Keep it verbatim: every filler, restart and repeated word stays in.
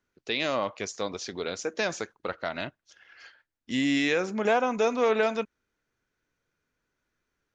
Tem a questão da segurança, é tensa pra cá, né? E as mulheres andando, olhando